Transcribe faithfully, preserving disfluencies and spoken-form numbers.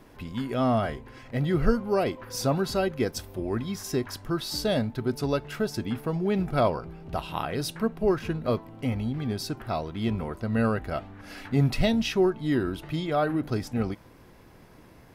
P E I. And you heard right, Summerside gets forty-six percent of its electricity from wind power, the highest proportion of any municipality in North America. In ten short years, P E I replaced nearly